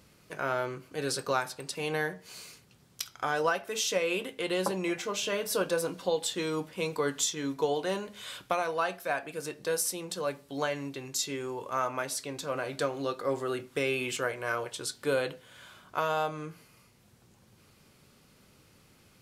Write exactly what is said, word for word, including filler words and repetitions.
Um, it is a glass container. I like the shade. It is a neutral shade, so it doesn't pull too pink or too golden, but I like that because it does seem to like blend into uh, my skin tone. I don't look overly beige right now, which is good. Um,